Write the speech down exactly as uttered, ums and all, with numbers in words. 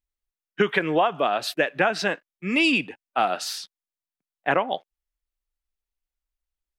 who can love us that doesn't need us at all.